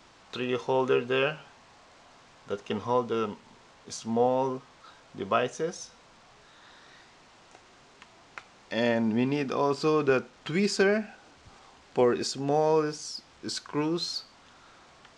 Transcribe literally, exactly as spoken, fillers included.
three D holder there that can hold the small devices. And we need also the tweezer for small screws